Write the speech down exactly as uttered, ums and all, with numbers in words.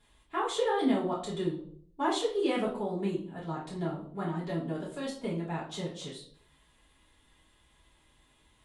How should I know what to do? Why should he ever call me, I'd like to know, when I don't know the first thing about churches?